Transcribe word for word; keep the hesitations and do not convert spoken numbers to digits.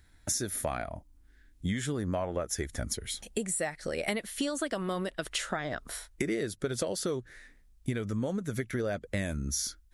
massive file, usually modeled out safe tensors. Exactly. And it feels like a moment of triumph. It is, but it's also, you know, the moment the Victory Lap ends,